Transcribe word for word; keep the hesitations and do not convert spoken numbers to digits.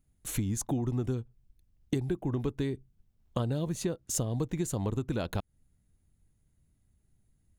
Fees കൂടുന്നത് എന്റെ കുടുംബത്തെ അനാവശ്യ സാമ്പത്തിക സമ്മർദ്ദത്തിലാക്കാം.